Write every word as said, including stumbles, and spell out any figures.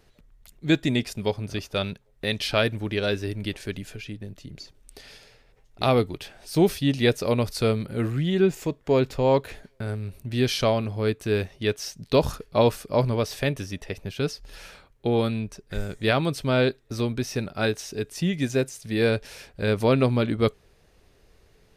wird die nächsten Wochen sich dann entscheiden, wo die Reise hingeht für die verschiedenen Teams. Aber gut, so viel jetzt auch noch zum Real Football Talk. Ähm, wir schauen heute jetzt doch auf auch noch was Fantasy-Technisches. Und äh, wir haben uns mal so ein bisschen als äh, Ziel gesetzt, wir äh, wollen noch mal über